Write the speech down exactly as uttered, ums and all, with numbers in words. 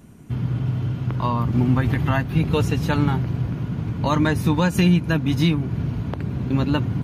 और मुंबई के ट्रैफिकों से चलना, और मैं सुबह से ही इतना बिजी हूँ कि मतलब